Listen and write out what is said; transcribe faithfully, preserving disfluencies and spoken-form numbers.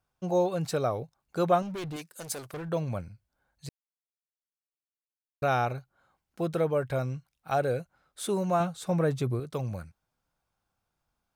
अंग ओनसोलाव गोबां बेदिक ओनसोलफोर दंमोन, जेरै मेवाड़, पुंड्रबर्धन आरो सुह्मा साम्रायजोबो दंमोन।